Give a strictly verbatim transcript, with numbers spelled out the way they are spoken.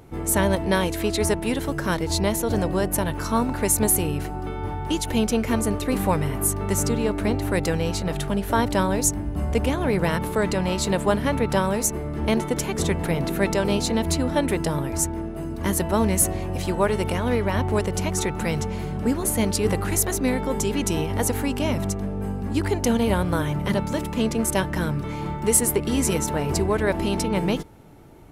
Silent Night features a beautiful cottage nestled in the woods on a calm Christmas Eve. Each painting comes in three formats: the studio print for a donation of twenty-five dollars, the gallery wrap for a donation of one hundred dollars, and the textured print for a donation of two hundred dollars. As a bonus, if you order the gallery wrap or the textured print, we will send you the Christmas Miracle D V D as a free gift. You can donate online at uplift paintings dot com. This is the easiest way to order a painting and make